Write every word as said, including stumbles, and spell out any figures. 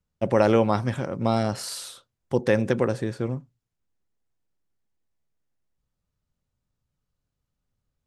A por algo más, meja- más potente, por así decirlo.